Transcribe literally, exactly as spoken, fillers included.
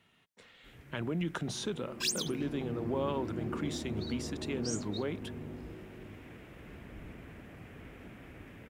And when you consider that we're living in a world of increasing obesity and overweight,